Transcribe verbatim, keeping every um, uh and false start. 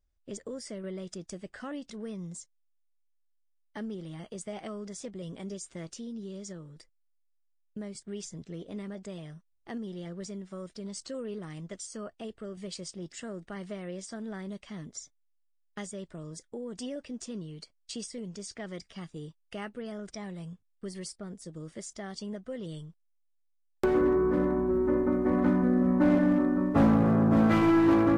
is also related to the Corrie twins. Amelia is their older sibling and is thirteen years old. Most recently in Emmerdale, Amelia was involved in a storyline that saw April viciously trolled by various online accounts. As April's ordeal continued, she soon discovered Kathy, Gabrielle Dowling, was responsible for starting the bullying.